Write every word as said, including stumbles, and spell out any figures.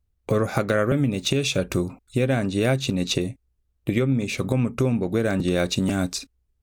Oruhagara rw'eminekye eshatu y'erangi ya kinekye ruri omu maisho g'omutumba gw'erangi ya kinyaatsi.